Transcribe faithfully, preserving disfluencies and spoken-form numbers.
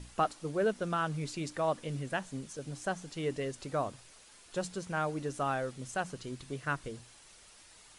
But the will of the man who sees God in his essence of necessity adheres to God, just as now we desire of necessity to be happy.